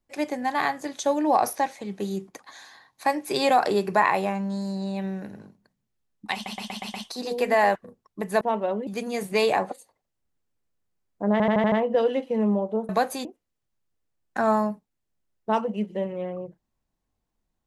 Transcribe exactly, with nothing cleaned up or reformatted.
فكرة ان انا انزل شغل واثر في البيت. فانت ايه رأيك بقى يعني؟ احكي لي كده، بتظبطي صعب قوي. الدنيا ازاي او انا عايزه اقول لك ان الموضوع بتظبطي؟ اه. صعب جدا يعني.